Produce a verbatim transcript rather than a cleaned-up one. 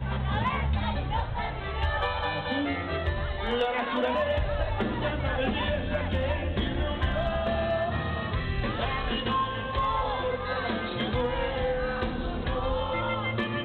La naturaleza llama belleza que tiene un amor. A mí no me importa si duele.